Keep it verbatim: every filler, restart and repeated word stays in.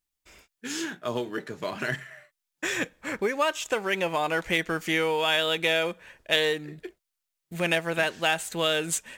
Oh, Ring of Honor. We watched the Ring of Honor pay-per-view a while ago, and whenever that last was,